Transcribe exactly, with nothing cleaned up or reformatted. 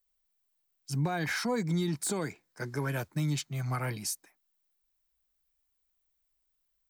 С большой гнильцой, как говорят нынешние моралисты.